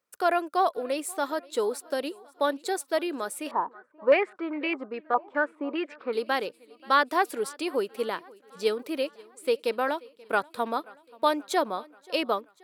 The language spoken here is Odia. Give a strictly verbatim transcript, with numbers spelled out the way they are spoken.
ଗାଭାସ୍କରଙ୍କ ଉଣେଇଶଶହ ଚଉସ୍ତରି-ପଞ୍ଚସ୍ତରି ମସିହା ୱେଷ୍ଟଇଣ୍ଡିଜ୍ ବିପକ୍ଷ ସିରିଜ୍ ଖେଳିବାରେ ବାଧା ସୃଷ୍ଟି ହୋଇଥିଲା, ଯେଉଁଥିରେ ସେ କେବଳ ପ୍ରଥମ, ପଞ୍ଚମ ଏବଂ